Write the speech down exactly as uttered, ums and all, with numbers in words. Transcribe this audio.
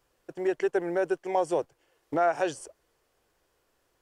ثلاثمائة لتر من ماده المازوت مع حجز